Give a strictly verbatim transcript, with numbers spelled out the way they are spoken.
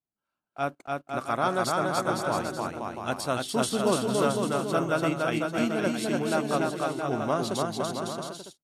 at at nakaranas ng tagumpay at sa susunod na sandali ay nagsimula kang umasa sa Diyos.